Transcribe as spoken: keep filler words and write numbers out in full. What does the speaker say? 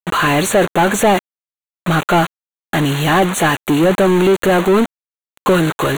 भायर सरपाक जाय म्हाका आनी ह्या जातीय दंगलीक लागून कलकल